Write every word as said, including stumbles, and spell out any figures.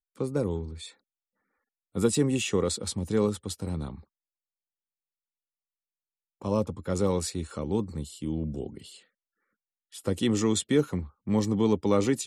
поздоровалась. А затем еще раз осмотрелась по сторонам. Палата показалась ей холодной и убогой. С таким же успехом можно было положить